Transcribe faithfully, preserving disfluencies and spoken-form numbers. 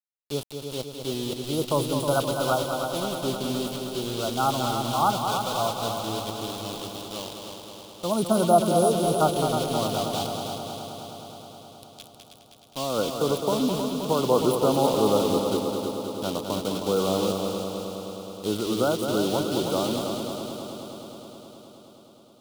If, if, if the vehicle has been set up with the right things, we can use it to uh, not only monitor, but also to be able to make it control. So let me turn it back to Dave and talk to you a bit more about that. Alright, so the fun part about this demo, or that was just kind of fun thing to play around with, is it was actually, once it was done,